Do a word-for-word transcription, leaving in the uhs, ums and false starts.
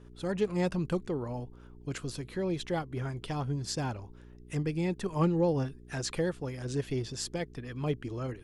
Sergeant Latham took the roll, which was securely strapped behind Calhoun's saddle, and began to unroll it as carefully as if he suspected it might be loaded.